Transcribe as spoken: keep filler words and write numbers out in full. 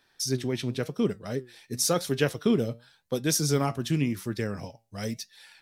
situation with Jeff Okudah, right? It sucks for Jeff Okudah, but this is an opportunity for Darren Hall, right?